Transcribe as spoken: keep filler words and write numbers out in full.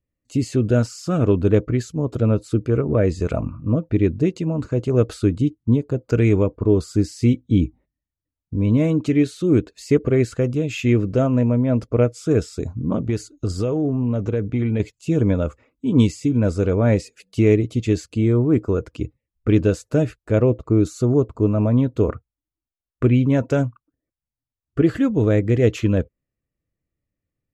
идти сюда Сару для присмотра над супервайзером, но перед этим он хотел обсудить некоторые вопросы с ИИ. «Меня интересуют все происходящие в данный момент процессы, но без заумно-дробильных терминов и не сильно зарываясь в теоретические выкладки. Предоставь короткую сводку на монитор». «Принято». Прихлебывая горячий напиток,